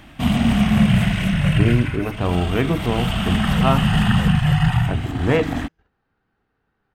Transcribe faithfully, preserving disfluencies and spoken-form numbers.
אם, אם אתה הורג אותו, תמך, אז הוא מת.